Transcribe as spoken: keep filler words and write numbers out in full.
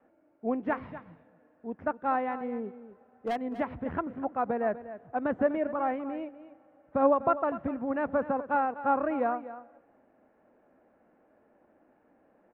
ونجح وتلقى يعني يعني نجح في خمس مقابلات. أما سمير إبراهيمي فهو بطل في المنافسة القارية